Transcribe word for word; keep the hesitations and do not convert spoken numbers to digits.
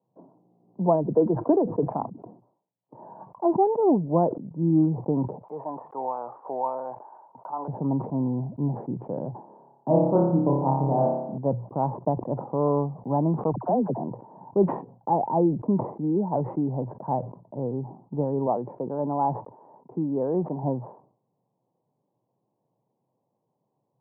one of the biggest critics of Trump. I wonder what you think is in store for Congresswoman Cheney in the future. I've heard people talk about the prospect of her running for president, which I, I can see how she has cut a very large figure in the last two years and has